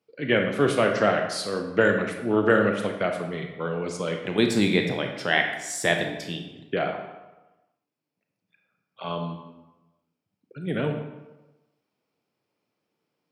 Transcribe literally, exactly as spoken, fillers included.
again, the first five tracks are very much were very much like that for me, where it was like. And wait till you get to like track seventeen. Yeah. Um, but you know,